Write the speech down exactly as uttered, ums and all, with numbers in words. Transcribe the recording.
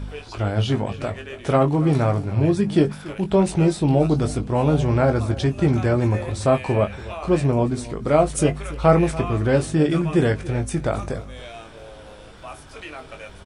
kraja života. Tragovi narodne muzike u tom smislu mogu da se pronađu u najrazličitijim delima Korsakova kroz melodijske obrazce, harmonske progresije ili direktne citate.